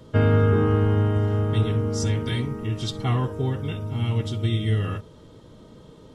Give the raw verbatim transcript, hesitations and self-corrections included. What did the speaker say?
And you, same thing, you're just power coordinate, uh, which would be your